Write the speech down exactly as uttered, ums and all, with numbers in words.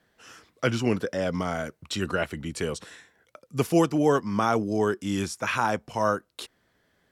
I just wanted to add my geographic details. The fourth ward, my ward, is the Hyde Park